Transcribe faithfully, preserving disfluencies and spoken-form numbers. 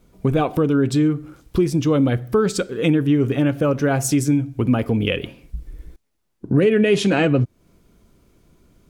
Without further ado, please enjoy my first interview of the N F L draft season with Michael Mietti. Raider Nation, I have a